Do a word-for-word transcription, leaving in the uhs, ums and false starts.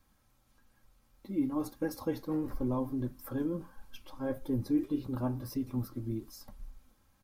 Die in Ost-West-Richtung verlaufende Primm streift den südlichen Rand des Siedlungsgebiets.